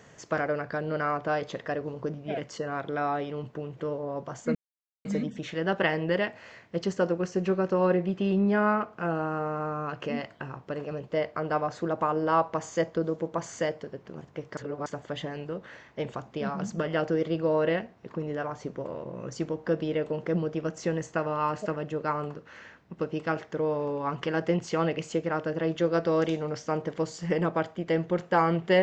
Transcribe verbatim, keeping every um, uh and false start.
sparare una cannonata e cercare comunque di direzionarla in un punto abbastanza mm-hmm. difficile da prendere, e c'è stato questo giocatore Vitigna uh, che uh, praticamente andava sulla palla passetto dopo passetto, ho detto ma che cazzo lo sta facendo, e infatti mm-hmm. ha sbagliato il rigore, e quindi da là si può, si può capire con che motivazione stava, stava giocando. Poi più che altro anche la tensione che si è creata tra i giocatori, nonostante fosse una partita importante.